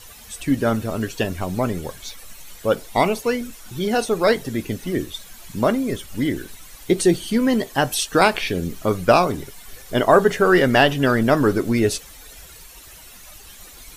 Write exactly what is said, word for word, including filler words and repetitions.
is too dumb to understand how money works. But honestly, he has a right to be confused. Money is weird. It's a human abstraction of value, an arbitrary imaginary number that we as